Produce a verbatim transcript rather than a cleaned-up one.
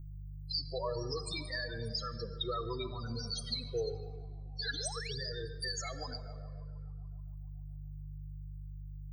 people are looking at it in terms of, do I really want to manage people? They're just looking at it as, I want to